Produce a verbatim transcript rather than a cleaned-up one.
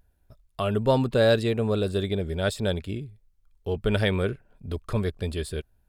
అణుబాంబు తయారు చేయడం వల్ల జరిగిన వినాశనానికి ఒపెన్హైమర్ దుఃఖం వ్యక్తం చేశారు.